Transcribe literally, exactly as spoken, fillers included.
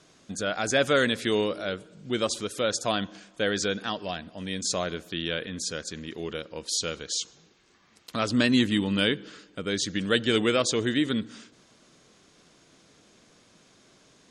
And uh, as ever, and if you're uh, with us for the first time, there is an outline on the inside of the uh, insert in the order of service. As many of you will know, uh, those who've been regular with us or who've even